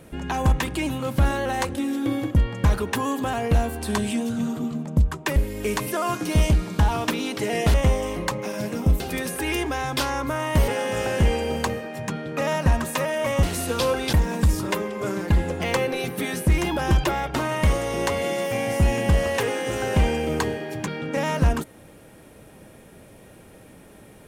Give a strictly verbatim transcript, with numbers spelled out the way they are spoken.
Our picking go find like you. I go prove my love to you. It's okay, I'll be there. If you see my mama, yeah, tell I'm saying sorry for somebody. And if you see my papa, yeah, tell I'm